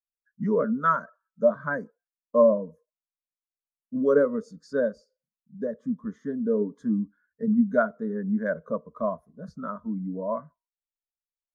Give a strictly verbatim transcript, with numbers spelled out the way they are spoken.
You are not the height of whatever success that you crescendoed to and you got there and you had a cup of coffee. That's not who you are.